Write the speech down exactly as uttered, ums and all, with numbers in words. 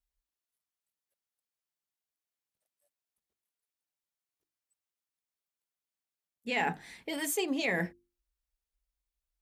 Yeah, yeah, the same here.